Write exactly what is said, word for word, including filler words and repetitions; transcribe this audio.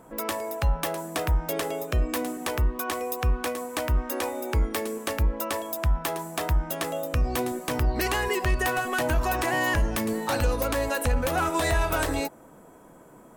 Minganipitela matokode, alogo menga tembe babu yabani.